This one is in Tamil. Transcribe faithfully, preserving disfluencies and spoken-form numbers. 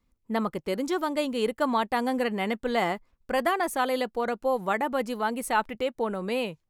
நமக்கு தெரிஞ்சவங்க இங்க இருக்க மாட்டாங்கங்கிற நெனப்புல பிரதான சாலைல போறப்போ வட பஜ்ஜி வாங்கி சாப்ட்டுட்டே போனோமே.